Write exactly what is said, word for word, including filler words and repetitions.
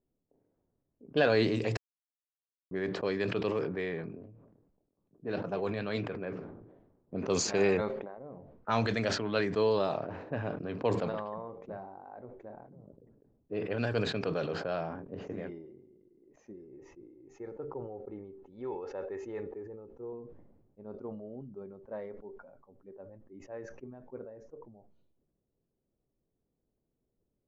Claro, ahí, ahí está. De hecho, ahí dentro de, todo- de, de la Patagonia no hay internet. Entonces, Claro, claro. aunque tenga celular y todo, ah, no importa porque No, claro, claro. eh, es una desconexión total, o sea, es genial. Sí, sí, sí. Cierto como primitivo, o sea, te sientes en otro, en otro mundo, en otra época, completamente. ¿Y sabes qué me acuerda esto? Como